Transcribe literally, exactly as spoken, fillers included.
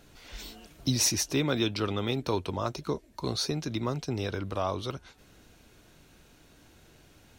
Il sistema di aggiornamento automatico consente di mantenere il browser